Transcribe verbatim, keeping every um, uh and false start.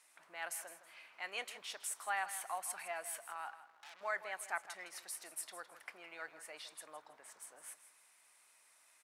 of Madison. And the internships class also has uh, more advanced opportunities for students to work with community organizations and local businesses.